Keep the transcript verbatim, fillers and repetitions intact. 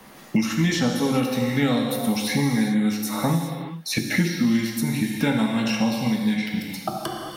Өрхний шазуураар Тэнгэрийн од зурсхийн аниулцах нь сэтгэл үйлцэн хэвтэй намайг шоолон инээх мэт.